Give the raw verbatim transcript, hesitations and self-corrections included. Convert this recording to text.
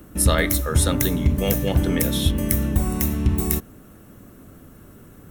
Sites are something you won't want to miss.